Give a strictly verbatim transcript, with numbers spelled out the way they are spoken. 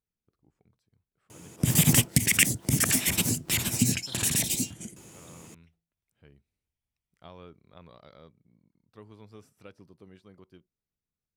takú funkciu. um, hej. Ale áno, a, a trochu som sa stratil toto myšlenko, tie